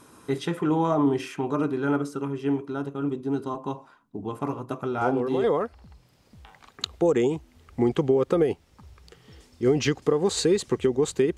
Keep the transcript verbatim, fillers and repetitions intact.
بقيت شايف اللي هو مش مجرد اللي انا بس اروح الجيم، لا ده كمان بيديني طاقة وبفرغ الطاقة اللي valor عندي. maior, porém muito boa também. Eu indico para vocês porque eu gostei.